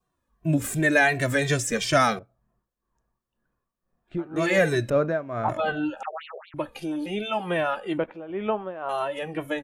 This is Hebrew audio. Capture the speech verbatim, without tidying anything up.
מופנה ליאנג אבנג'רס ישר. לא ילד, אתה יודע מה. אבל בכללי לא מה... היא בכללי לא מהיאנג אבנג'רס.